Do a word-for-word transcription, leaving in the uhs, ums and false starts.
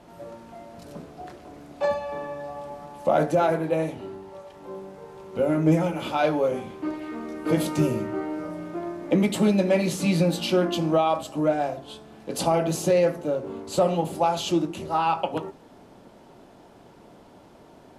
If I die today, bury me on Highway fifteen. In between the Many Seasons Church and Rob's garage. It's hard to say if the sun will flash through the cloud.